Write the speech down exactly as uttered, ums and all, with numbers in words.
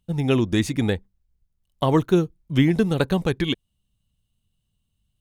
നിങ്ങൾ ഉദ്ദേശിക്കുന്നേ? അവൾക്ക് വീണ്ടും നടക്കാൻ പറ്റില്ലേ?